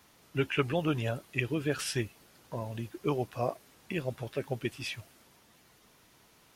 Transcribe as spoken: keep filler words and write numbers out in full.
Le club londonien est reversé en Ligue Europa et remporte la compétition.